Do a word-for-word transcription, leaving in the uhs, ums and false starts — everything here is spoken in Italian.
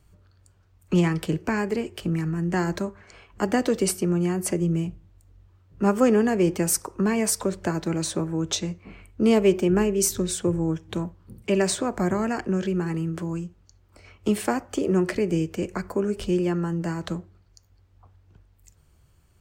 E anche il Padre, che mi ha mandato, ha dato testimonianza di me. Ma voi non avete asco- mai ascoltato la sua voce, né avete mai visto il suo volto, e la sua parola non rimane in voi. Infatti non credete a colui che egli ha mandato.